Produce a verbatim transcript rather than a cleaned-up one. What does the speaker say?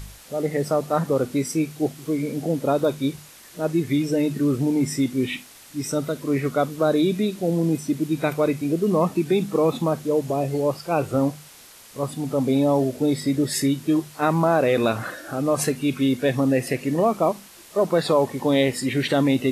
Vale ressaltar agora que esse corpo foi encontrado aqui na divisa entre os municípios de Santa Cruz do Capibaribe com o município de Taquaritinga do Norte, bem próximo aqui ao bairro Oscarzão, próximo também ao conhecido sítio Amarela. A nossa equipe permanece aqui no local. Para o pessoal que conhece justamente